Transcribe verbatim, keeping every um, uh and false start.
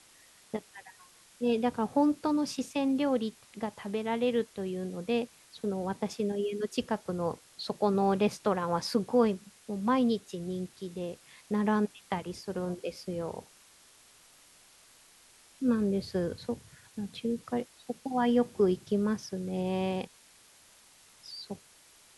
だから、ね、だから本当の四川料理が食べられるというので、その私の家の近くのそこのレストランはすごい、もう毎日人気で並んでたりするんですよ。なんです。そ、中華、そこはよく行きますね。そ